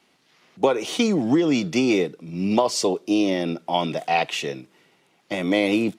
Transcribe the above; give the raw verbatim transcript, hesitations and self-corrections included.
But he really did muscle in on the action. And, man, he